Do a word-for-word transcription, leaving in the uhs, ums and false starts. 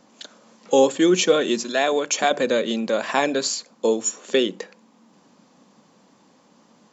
Our future is never trapped in the hands of fate.